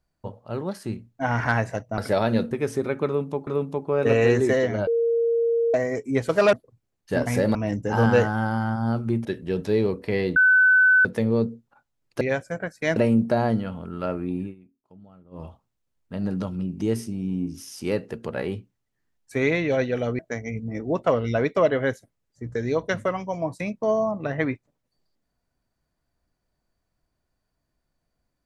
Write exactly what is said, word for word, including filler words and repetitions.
o algo así. Ajá, Demasiados exactamente. años, que sí recuerdo un poco, un poco de la Ese, película. eh, y eso que la, Ya sé, ma- imagínate, donde ah, viste, yo te digo que yo tengo y hace reciente, treinta años, la vi como a los, en el dos mil diecisiete por ahí. sí, yo, yo la vi y me gusta, la he visto varias veces. Si te digo que fueron como cinco, las he visto.